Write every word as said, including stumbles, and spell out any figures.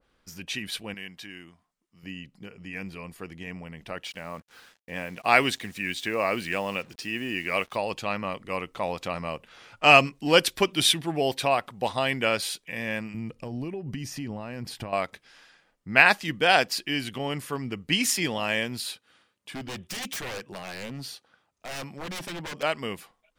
as the Chiefs went into the the end zone for the game-winning touchdown. And I was confused, too. I was yelling at the T V, you got to call a timeout, got to call a timeout. Um, let's put the Super Bowl talk behind us and a little B C Lions talk. Matthew Betts is going from the B C Lions to the Detroit Lions. Um, what do you think about that move?